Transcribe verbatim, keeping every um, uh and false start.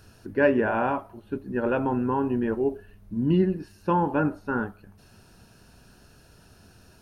Gaillard pour soutenir l'amendement numéro mille cent vingt-cinq.